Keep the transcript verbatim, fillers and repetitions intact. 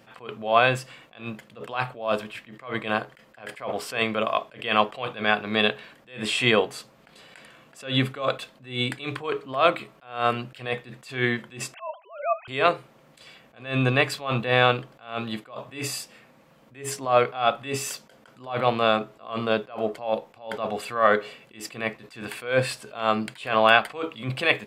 foot wires, and the black wires, which you're probably going to have trouble seeing, but again, I'll point them out in a minute. They're the shields. So you've got the input lug um, connected to this here, and then the next one down, um, you've got this this lug uh, this lug on the on the double pole, pole double throw is connected to the first um, channel output. You can connect the